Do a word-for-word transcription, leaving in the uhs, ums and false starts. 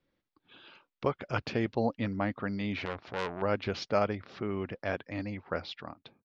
Book a table in Micronesia for Rajasthani food at any restaurant